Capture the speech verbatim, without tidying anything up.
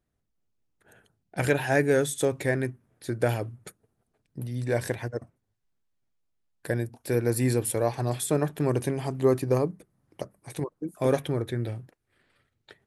اخر حاجة يا اسطى كانت دهب. دي, دي اخر حاجة. كانت لذيذة بصراحة. انا اصلا رحت مرتين لحد دلوقتي دهب. لا رحت مرتين، اه رحت مرتين دهب.